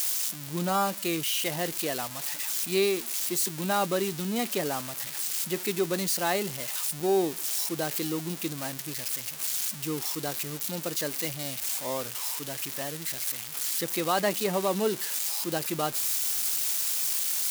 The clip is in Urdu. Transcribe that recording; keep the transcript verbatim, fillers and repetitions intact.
گناہ کے شہر کی علامت ہے، یہ اس گناہ بری دنیا کی علامت ہے، جبکہ جو بنی اسرائیل ہے وہ خدا کے لوگوں کی نمائندگی کرتے ہیں، جو خدا کے حکموں پر چلتے ہیں اور خدا کی پیروی کرتے ہیں، جبکہ وعدہ کیا ہوا ملک خدا کی بات